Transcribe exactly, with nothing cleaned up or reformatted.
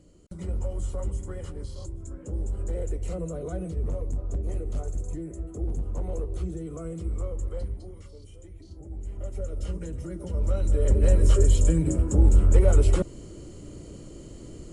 Getting old, so I'm spreading this. Ooh, they had the counter like lighting it up. In the pocket, get it. Ooh, I'm on the P J lining it up. Backwoods from sticky. Ooh, I'm trying to toot that Drake on my Monday, and then it says stingy. Ooh, they got a strip.